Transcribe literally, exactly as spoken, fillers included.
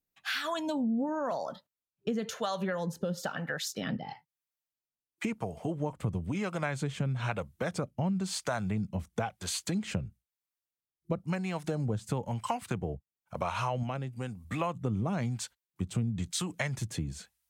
How in the world is a twelve-year-old supposed to understand it? People who worked for the We organization had a better understanding of that distinction. But many of them were still uncomfortable about how management blurred the lines between the two entities